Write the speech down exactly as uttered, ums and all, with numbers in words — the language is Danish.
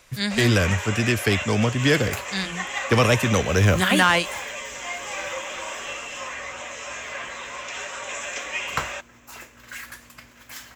mm-hmm. et eller andet, fordi det er fake nummer, det virker ikke. Mm. Det var et rigtigt nummer, det her. Nej, nej.